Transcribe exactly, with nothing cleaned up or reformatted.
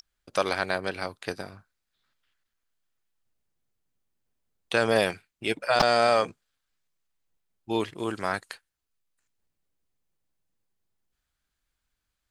الخطة اللي هنعملها وكده. تمام يبقى. قول قول معاك.